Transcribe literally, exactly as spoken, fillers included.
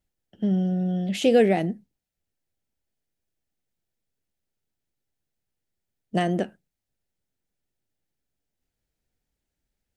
嗯，是一个人，男的。